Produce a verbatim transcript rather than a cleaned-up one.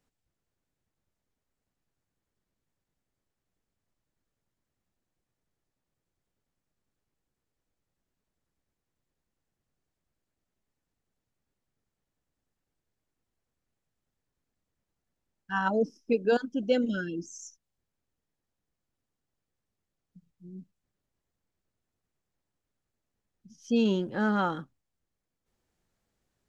Ah, ofegante demais. Sim, aham.